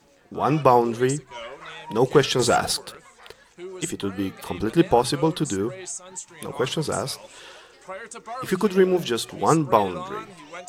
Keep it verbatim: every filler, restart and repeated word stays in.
one boundary, no questions asked. If it would be completely possible to do, no questions asked, if you could remove just one boundary,